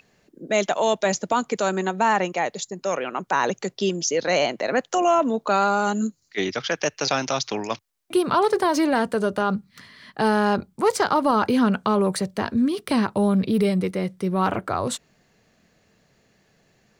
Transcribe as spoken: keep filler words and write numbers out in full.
meiltä O P:stä pankkitoiminnan väärinkäytösten torjunnan päällikkö Kim Sirén. Tervetuloa mukaan. Kiitokset, että sain taas tulla. Kim, aloitetaan sillä, että tota, ää, voit sä avaa ihan aluksi, että mikä on identiteettivarkaus?